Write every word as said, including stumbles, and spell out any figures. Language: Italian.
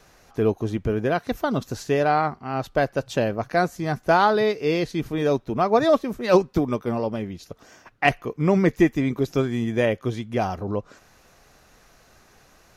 così per vedere. Ah, che fanno stasera? Ah, aspetta, c'è Vacanze di Natale e Sinfonia d'autunno. Ah, guardiamo Sinfonia d'autunno che non l'ho mai visto. Ecco, non mettetevi in questo ordine di idee così garrulo.